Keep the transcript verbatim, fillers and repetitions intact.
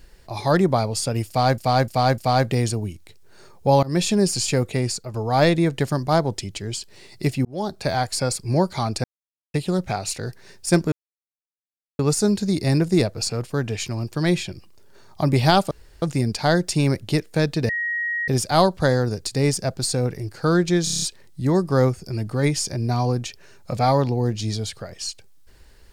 a Hardy Bible study five, five, five, five days a week. While our mission is to showcase a variety of different Bible teachers, if you want to access more content on a particular pastor, simply listen to the end of the episode for additional information. On behalf of the entire team at Get Fed Today, it is our prayer that today's episode encourages your growth in the grace and knowledge of our Lord Jesus Christ.